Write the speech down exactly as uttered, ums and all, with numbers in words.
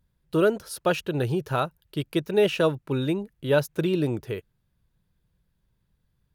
तुरंत स्पष्ट नहीं था, कि कितने शव पुल्लिंग, या स्त्रीलिंग थे